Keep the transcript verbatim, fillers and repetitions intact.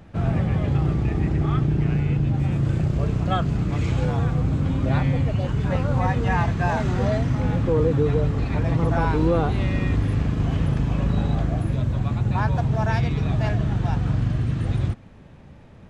Politron. Berapa kita bego aja harga? Boleh juga. Nomor dua. Mantap suaranya di hotel semua.